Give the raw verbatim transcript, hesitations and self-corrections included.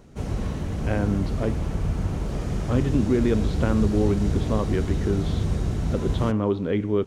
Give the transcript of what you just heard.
And I, I didn't really understand the war in Yugoslavia because at the time I was an aid worker